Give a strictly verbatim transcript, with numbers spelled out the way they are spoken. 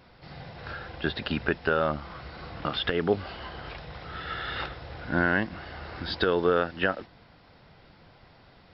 just to keep it uh, uh, stable. Alright, still the